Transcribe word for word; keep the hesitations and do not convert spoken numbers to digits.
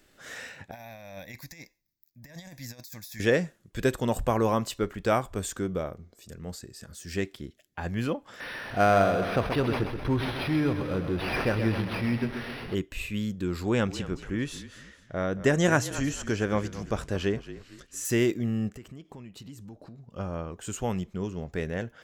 Euh, écoutez, dernier épisode sur le sujet. Peut-être qu'on en reparlera un petit peu plus tard parce que bah, finalement c'est, c'est un sujet qui est amusant. Euh, sortir de cette posture de sérieuxitude et puis de jouer un petit peu plus. Euh, dernière astuce que j'avais envie de vous partager, c'est une technique qu'on utilise beaucoup, euh, que ce soit en hypnose ou en P N L,